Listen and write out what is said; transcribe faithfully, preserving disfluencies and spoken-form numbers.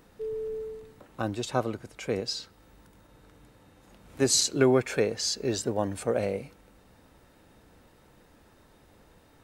and just have a look at the trace. This lower trace is the one for A.